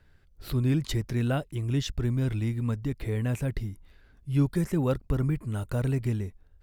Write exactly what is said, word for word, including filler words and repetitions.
Sunil छेत्रीला English premier लीगमध्ये खेळण्यासाठी यू.के.चे work permit नाकारले गेले.